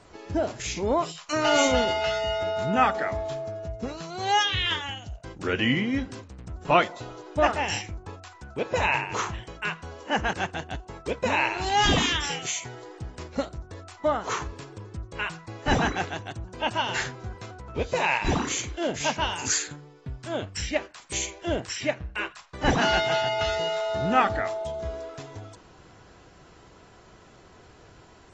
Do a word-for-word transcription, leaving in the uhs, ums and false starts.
Push. Knockout. Ready? Fight. Punch. Whip-a. Whip-a. Punch. Whip-a. Knockout.